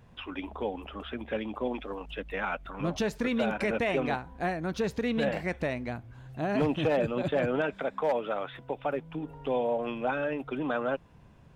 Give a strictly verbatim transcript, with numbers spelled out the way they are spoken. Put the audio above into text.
sull'incontro, senza l'incontro non c'è teatro. Non no? c'è streaming Questa che relazione... tenga, eh, non c'è streaming eh. che tenga. Eh? Non c'è, non c'è, è un'altra cosa, si può fare tutto online così, ma è un'altra